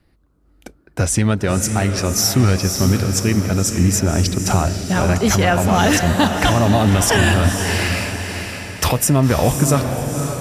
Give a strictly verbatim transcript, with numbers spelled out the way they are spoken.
Dass jemand, der uns eigentlich sonst zuhört, jetzt mal mit uns reden kann, das genießen wir eigentlich total. Ja, und ich erstmal. Kann man auch mal andersrum hören. Trotzdem haben wir auch gesagt,